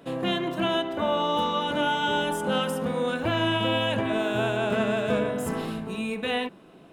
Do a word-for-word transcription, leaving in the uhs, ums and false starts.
entre todas las mujeres y ven